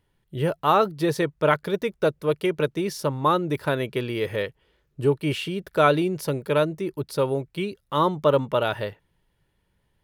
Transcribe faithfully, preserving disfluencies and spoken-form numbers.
यह आग जैसे प्राकृतिक तत्व के प्रति सम्मान दिखाने के लिए है, जो कि शीतकालीन संक्रांति उत्सवों की आम परंपरा है।